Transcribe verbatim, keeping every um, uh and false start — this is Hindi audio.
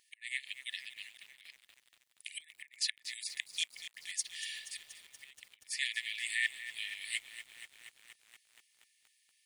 आने वाली है